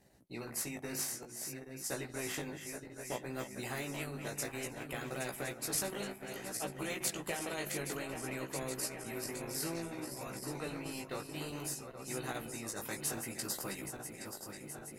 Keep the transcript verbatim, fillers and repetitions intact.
You will see this celebration popping up behind you. That's again a camera effect. So several upgrades to camera if you're doing video calls using Zoom or Google Meet or Teams. You will have these effects and features for you.